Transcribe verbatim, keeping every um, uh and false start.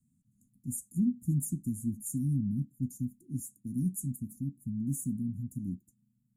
Das Grundprinzip der sozialen Marktwirtschaft ist bereits im Vertrag von Lissabon hinterlegt.